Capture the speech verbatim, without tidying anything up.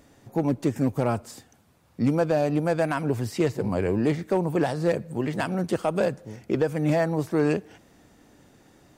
حكومة تكنوقراط. لماذا لماذا نعملوا في السياسة؟ وليش يكونوا في الأحزاب؟ وليش نعملوا انتخابات إذا في النهاية نوصلوا